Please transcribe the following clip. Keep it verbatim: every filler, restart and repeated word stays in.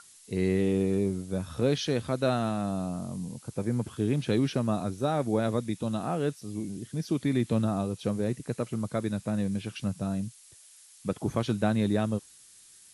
ואחרי שאחד הכתבים הבכירים שהיו שם עזב, הוא היה עבד בעיתון הארץ, אז הכניסו אותי לעיתון הארץ שם, והייתי כתב של מכבי נתניה במשך שנתיים, בתקופה של דניאל יאמר.